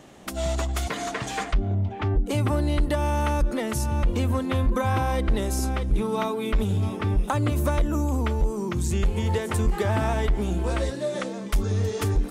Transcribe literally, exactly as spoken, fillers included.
Even in darkness, even in brightness, you are with me. And if I lose, it be there to guide me.